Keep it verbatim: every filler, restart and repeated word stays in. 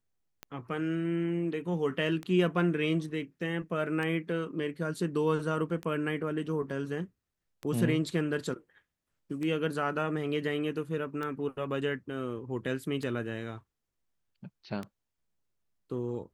अपन देखो, होटल की अपन रेंज देखते हैं पर नाइट, मेरे ख्याल से दो हजार रुपये पर नाइट वाले जो होटल्स हैं उस हम्म। रेंज के अंदर चलते हैं। क्योंकि अगर ज़्यादा महंगे जाएंगे तो फिर अपना पूरा बजट होटल्स में ही चला जाएगा। अच्छा। तो